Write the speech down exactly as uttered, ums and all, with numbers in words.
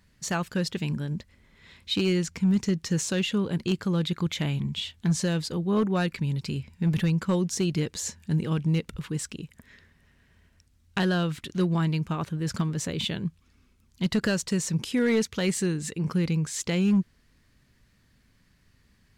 south coast of England. She is committed to social and ecological change and serves a worldwide community in between cold sea dips and the odd nip of whiskey. I loved the winding path of this conversation. It took us to some curious places, including staying